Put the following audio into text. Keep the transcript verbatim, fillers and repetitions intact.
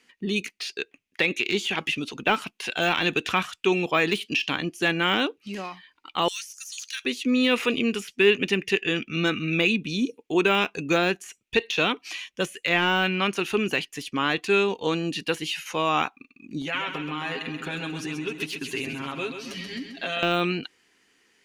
liegt, denke ich, habe ich mir so gedacht, eine Betrachtung Roy Lichtensteins sehr nahe. Ja. Ausgesucht habe ich mir von ihm das Bild mit dem Titel Maybe oder Girl's Picture, das er neunzehnhundertfünfundsechzig malte und das ich vor Jahren mal im Kölner Museum Ludwig gesehen habe. Mhm. Ähm,